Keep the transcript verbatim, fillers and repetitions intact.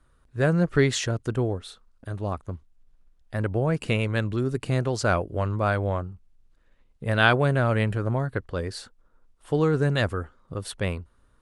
Then the priest shut the doors and locked them, and a boy came and blew the candles out one by one, and I went out into the marketplace, fuller than ever of Spain.